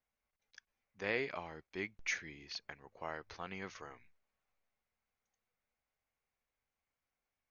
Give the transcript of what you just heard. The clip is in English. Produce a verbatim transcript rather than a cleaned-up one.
They are big trees and require plenty of room.